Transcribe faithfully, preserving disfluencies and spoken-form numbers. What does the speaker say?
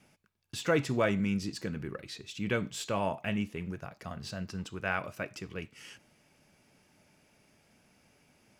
straight away means it's going to be racist. You don't start anything with that kind of sentence without effectively